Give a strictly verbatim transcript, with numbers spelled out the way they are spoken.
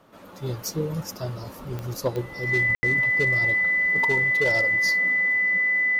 The ensuing standoff was resolved by being very diplomatic, according to Adams.